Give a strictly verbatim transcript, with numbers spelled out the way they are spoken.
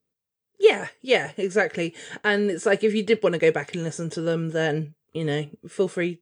Yeah, yeah, exactly. And it's like, if you did want to go back and listen to them, then, you know, feel free